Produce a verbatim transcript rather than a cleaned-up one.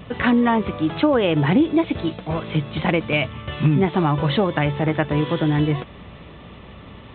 観覧席、長英マリーナ席を設置されて、うん、皆様をご招待されたということなんです。